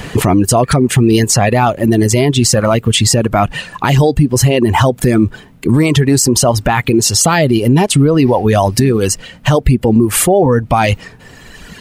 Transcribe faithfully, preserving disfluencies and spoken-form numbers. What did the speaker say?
from. It's all coming from the inside out. And then as Angie said, I like what she said about, I hold people's hand and help them reintroduce themselves back into society. And that's really what we all do, is help people move forward by